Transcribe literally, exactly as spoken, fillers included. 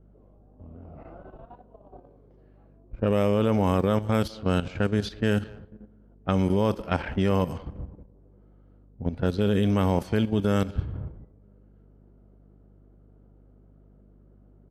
شب اول محرم هست و شبی است که اموات احیا منتظر این محافل بودند